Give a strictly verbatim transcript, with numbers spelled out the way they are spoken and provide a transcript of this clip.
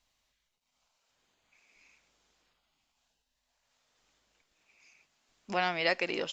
Bueno, mira, querido